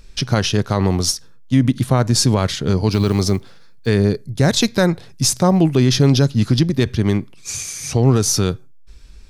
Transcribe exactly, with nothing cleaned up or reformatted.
karşı karşıya kalmamız gibi bir ifadesi var e, hocalarımızın. E, gerçekten İstanbul'da yaşanacak yıkıcı bir depremin sonrası